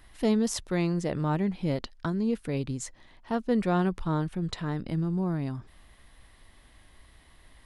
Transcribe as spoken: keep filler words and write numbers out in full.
Famous springs at modern Hit on the Euphrates have been drawn upon from time immemorial.